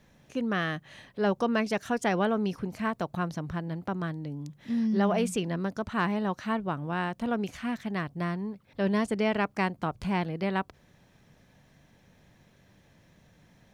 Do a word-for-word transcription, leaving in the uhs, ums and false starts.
ขึ้นมาเราก็มักจะเข้าใจว่าเรามีคุณค่าต่อความสัมพันธ์นั้นประมาณหนึ่งแล้วไอ้สิ่งนั้นมันก็พาให้เราคาดหวังว่าถ้าเรามีค่าขนาดนั้นเราน่าจะได้รับการตอบแทนหรือได้รับ